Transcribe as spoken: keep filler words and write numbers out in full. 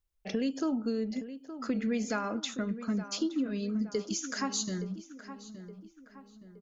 Little good could result from continuing the discussion.